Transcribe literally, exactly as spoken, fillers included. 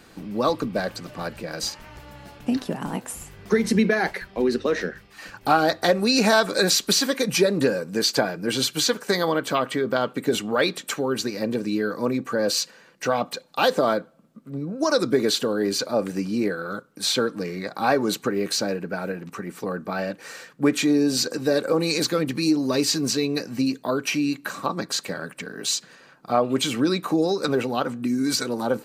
Welcome back to the podcast. Thank you, Alex. Great to be back. Always a pleasure. Uh, and we have a specific agenda this time. There's a specific thing I want to talk to you about because right towards the end of the year, Oni Press dropped, I thought, one of the biggest stories of the year. Certainly, I was pretty excited about it and pretty floored by it, which is that Oni is going to be licensing the Archie comics characters. Uh, which is really cool, and there's a lot of news and a lot of